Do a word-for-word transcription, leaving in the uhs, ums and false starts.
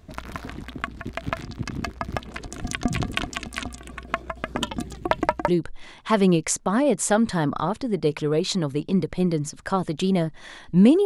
Loop, having expired sometime after the declaration of the independence of Cartagena, many